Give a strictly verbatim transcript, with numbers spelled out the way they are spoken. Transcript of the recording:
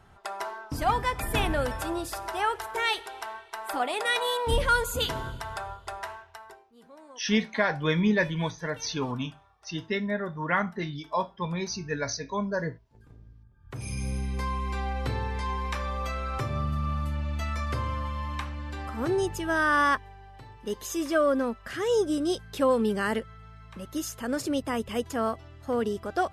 小学生のうちに知っておきたいそれなり日本史。Circa duemila dimostrazioni si tennero durante gli otto mesi della Seconda Repubblica. Konnichiwa. 歴史上の会議に興味がある、歴史楽しみたい隊長ホーリーこと